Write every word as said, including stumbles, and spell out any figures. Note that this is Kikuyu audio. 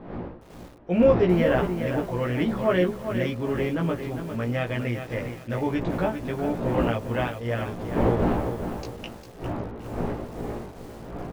Umuthi riera nigukorwo riri ihoreru na iguru rina matu manyaganite na gugituka nigukorwo na mbura ya rũthuthuũ.